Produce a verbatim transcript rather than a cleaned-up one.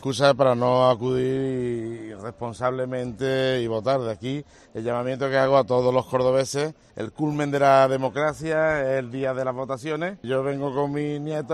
Excusa para no acudir responsablemente y votar. De aquí el llamamiento que hago a todos los cordobeses, el culmen de la democracia, el día de las votaciones. Yo vengo con mi nieto